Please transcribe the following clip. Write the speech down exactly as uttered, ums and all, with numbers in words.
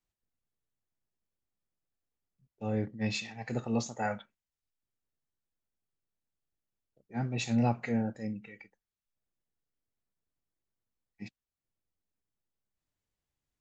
طيب ماشي، احنا كده خلصنا تعادل. يا عم مش هنلعب كده تاني كده كده.